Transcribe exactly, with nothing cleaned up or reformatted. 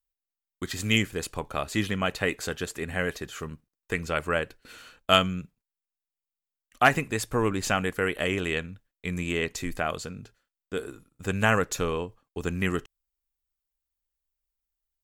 which is new for this podcast. Usually my takes are just inherited from things I've read. Um, I think this probably sounded very alien in the year two thousand. The the narrator or the narrator